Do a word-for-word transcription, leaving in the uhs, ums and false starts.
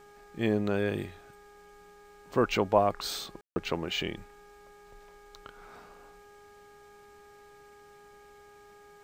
in a VirtualBox virtual machine.